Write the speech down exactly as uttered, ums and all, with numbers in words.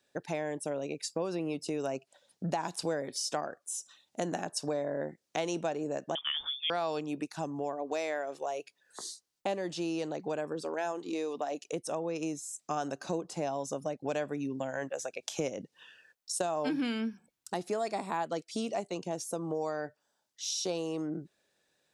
your parents are like exposing you to, like that's where it starts. And that's where anybody that like grow and you become more aware of like energy and like whatever's around you, like it's always on the coattails of like whatever you learned as like a kid. So mm-hmm. I feel like I had like Pete, I think has some more shame